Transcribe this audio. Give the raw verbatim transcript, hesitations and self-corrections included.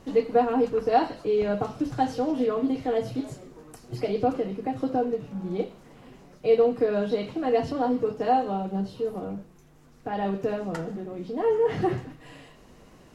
J'ai découvert Harry Potter et euh, par frustration, j'ai eu envie d'écrire la suite, puisqu'à l'époque, il n'y avait que quatre tomes de publiés. Et donc, euh, j'ai écrit ma version d'Harry Potter, euh, bien sûr, euh, pas à la hauteur euh, de l'original.